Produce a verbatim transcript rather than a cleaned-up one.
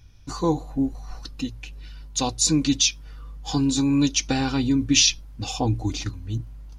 Өнөөхөө хүүхдийг зодсон гэж хонзогнож байгаа юм биш нохой гүйлэг минь.